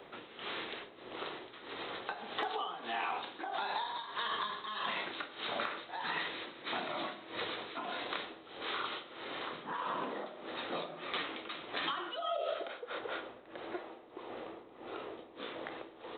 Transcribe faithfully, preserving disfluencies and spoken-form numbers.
Come on now. Come on.